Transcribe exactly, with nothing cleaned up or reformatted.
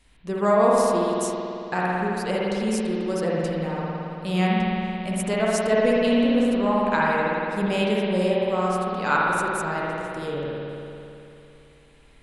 The row of seats at whose end he stood was empty now, and, instead of stepping into the thronged aisle, he made his way across to the opposite side of the theater.